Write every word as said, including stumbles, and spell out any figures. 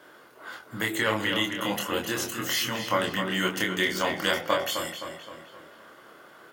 Baker milite contre la destruction par les bibliothèques d'exemplaires papier.